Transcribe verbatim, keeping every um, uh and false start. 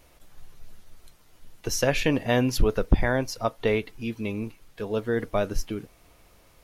The session ends with a parents' update evening delivered by the students.